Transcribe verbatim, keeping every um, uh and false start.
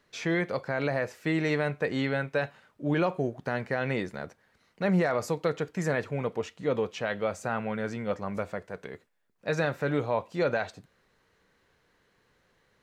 Sőt, akár lehet fél évente, évente új lakók után kell nézned. Nem hiába szoktak csak tizenegy hónapos kiadottsággal számolni az ingatlan befektetők. Ezen felül, ha a kiadást